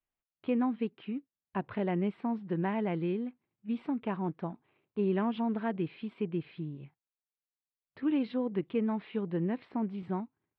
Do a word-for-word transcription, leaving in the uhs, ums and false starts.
Kénan vécut, après la naissance de Mahalaleel, huit cent quarante ans, et il engendra des fils et des filles. Tous les jours de Kénan furent de neuf cent dix ans,